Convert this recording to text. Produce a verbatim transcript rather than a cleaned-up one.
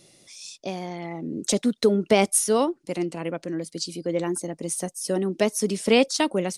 Ehm, c'è tutto un pezzo, per entrare proprio nello specifico dell'ansia da prestazione, un pezzo di freccia, quella